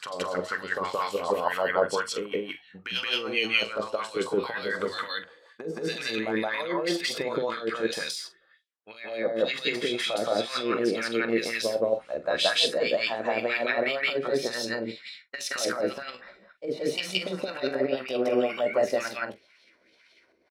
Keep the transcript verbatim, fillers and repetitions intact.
Total technical software five point eight billion U S dollars to acquire Discord. This is a minority stakeholder protest where PlayStation five, Sony, and Sony is involved. That's they have had minority protests and Discord. So it's just it's like a really like this one.